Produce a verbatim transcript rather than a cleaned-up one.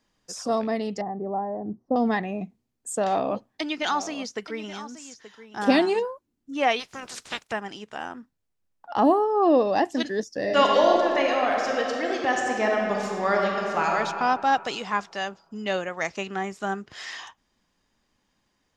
So hoping. many dandelions, so many. So and you can also oh. use the greens. You can, also use the greens. Um, can you? Yeah, you can just pick them and eat them. Oh, that's but interesting. The older they are, so it's really best to get them before like the flowers pop up, but you have to know to recognize them.